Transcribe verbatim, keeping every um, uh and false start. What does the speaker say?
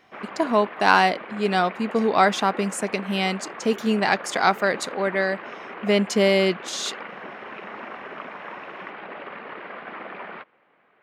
I like to hope that, you know, people who are shopping secondhand, taking the extra effort to order vintage